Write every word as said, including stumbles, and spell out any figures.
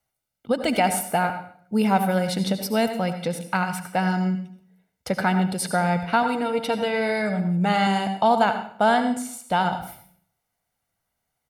with the guests that we have relationships with, like just ask them to kind of describe how we know each other, when we met, all that fun stuff.